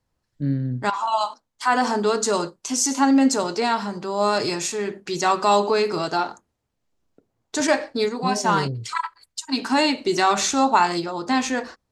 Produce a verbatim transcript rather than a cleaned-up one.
嗯然后它的很多酒，它其实它那边酒店很多也是比较高规格的，就是你如果想，哦，它就你可以比较奢华的游，但是